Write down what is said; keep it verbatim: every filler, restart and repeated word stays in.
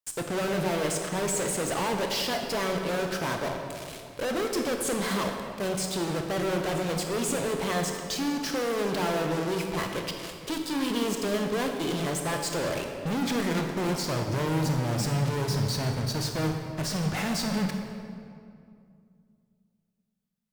The coronavirus crisis has all but shut down air travel. They're about to get some help thanks to the federal government's recently passed two trillion dollars relief package. K Q E D's Dan Blecki has that story. Major airports like those in Los Angeles and San Francisco have seen passenger